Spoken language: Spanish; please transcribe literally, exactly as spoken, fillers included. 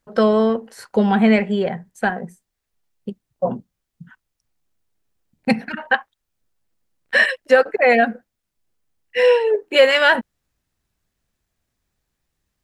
todo con más energía, ¿sabes? Y con- Yo creo. Tiene más